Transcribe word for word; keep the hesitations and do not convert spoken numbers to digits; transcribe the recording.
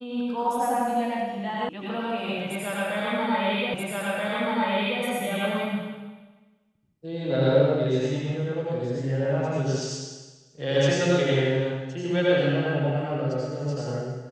cosas, tienen actividades. Yo creo que descartar una de ellas, descartar una de ellas sería bueno. Sí, la verdad que sí, yo creo que sí. Además, pues, eh, siento que sí voy a terminar abonando las cosas al